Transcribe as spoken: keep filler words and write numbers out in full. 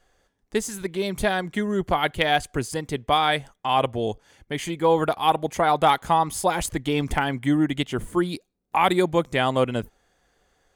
This is the Game Time Guru podcast presented by Audible. Make sure you go over to audibletrial.com slash the Game Time Guru to get your free audiobook download and a